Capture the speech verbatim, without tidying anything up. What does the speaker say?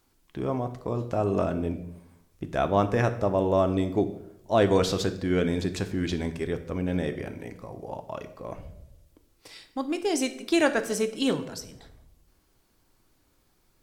työmatkoilla tällainen, niin pitää vaan tehdä tavallaan niin kuin aivoissa se työ, niin sitten se fyysinen kirjoittaminen ei vie niin kauan aikaa. Mutta miten sitten, kirjoitat sä sitten iltaisin?